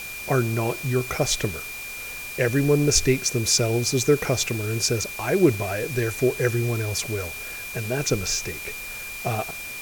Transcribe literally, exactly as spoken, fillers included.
are not your customer. Everyone mistakes themselves as their customer and says, I would buy it, therefore everyone else will. And that's a mistake. Uh,